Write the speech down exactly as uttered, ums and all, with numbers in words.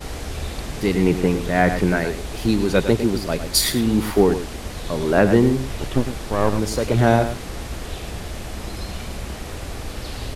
did anything bad tonight. He was, I think he was like two for eleven, twelve in the second half.